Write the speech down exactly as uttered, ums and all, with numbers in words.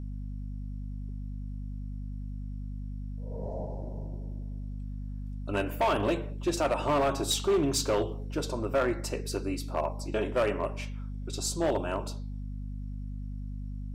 And then finally, just add a highlighted Screaming Skull just on the very tips of these parts. You don't need very much, just a small amount.